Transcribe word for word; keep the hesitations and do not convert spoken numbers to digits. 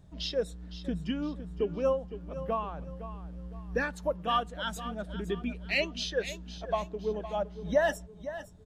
anxious to do the will of God. That's what God's asking us to do, to be anxious about the will of God. Yes, yes.